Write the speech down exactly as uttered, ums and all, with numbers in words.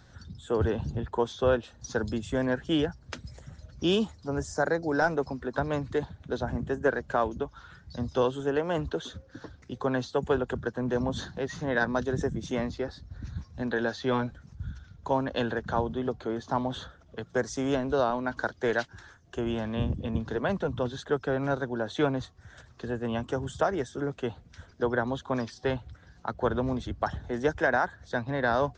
sobre el costo del servicio de energía, y donde se está regulando completamente los agentes de recaudo en todos sus elementos, y con esto pues lo que pretendemos es generar mayores eficiencias en relación con el recaudo y lo que hoy estamos eh, percibiendo, dada una cartera que viene en incremento. Entonces creo que hay unas regulaciones que se tenían que ajustar, y esto es lo que logramos con este acuerdo municipal. Es de aclarar, se han generado